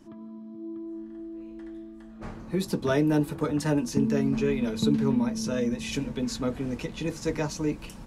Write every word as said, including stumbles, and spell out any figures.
Who's to blame then for putting tenants in danger? You know, some people might say that she shouldn't have been smoking in the kitchen if there's a gas leak.